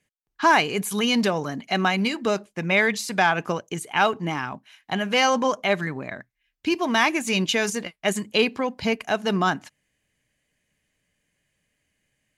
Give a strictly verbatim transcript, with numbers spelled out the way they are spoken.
Hi, it's Lian Dolan, and my new book, The Marriage Sabbatical, is out now and available everywhere. People magazine chose it as an April pick of the month.